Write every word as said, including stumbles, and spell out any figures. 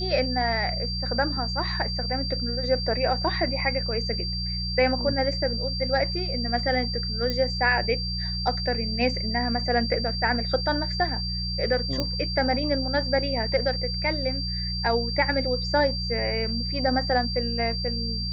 إن استخدامها صح، استخدام التكنولوجيا بطريقة صح دي حاجة كويسة جدًا، زي ما إمم. كنا لسه بنقول دلوقتي إن مثلًا التكنولوجيا ساعدت أكتر الناس إنها مثلًا تقدر تعمل خطة لنفسها، تقدر تشوف إمم. إيه التمارين المناسبة ليها، تقدر تتكلم أو تعمل websites مفيدة مثلًا في ال في ال